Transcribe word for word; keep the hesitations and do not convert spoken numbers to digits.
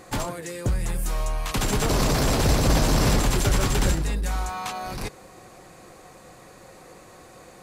What they waiting for?